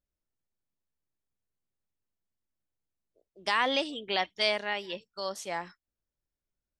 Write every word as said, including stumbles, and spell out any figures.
Gales, Inglaterra y Escocia.